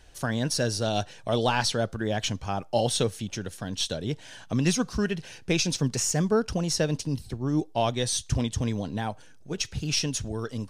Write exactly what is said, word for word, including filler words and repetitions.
France, as uh, our last Rapid Reaction pod also featured a French study. I mean, this recruited patients from December twenty seventeen through August twenty twenty-one. Now, which patients were in,